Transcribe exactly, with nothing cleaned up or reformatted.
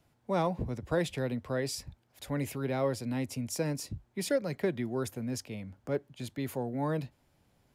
Well, with a price charting price of twenty-three dollars and nineteen cents, you certainly could do worse than this game, but just be forewarned,